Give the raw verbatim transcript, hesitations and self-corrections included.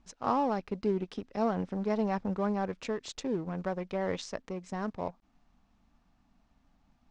It's all I could do to keep Ellen from getting up and going out of church too, when Brother Gerrish set the example.